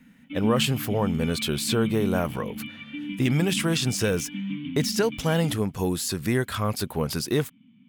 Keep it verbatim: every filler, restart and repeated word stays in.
and Russian Foreign Minister Sergei Lavrov, the administration says it's still planning to impose severe consequences if